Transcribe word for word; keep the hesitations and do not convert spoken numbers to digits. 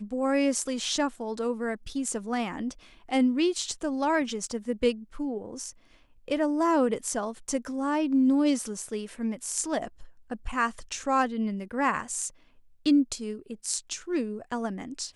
laboriously shuffled over a piece of land and reached the largest of the big pools, it allowed itself to glide noiselessly from its slip, a path trodden in the grass, into its true element.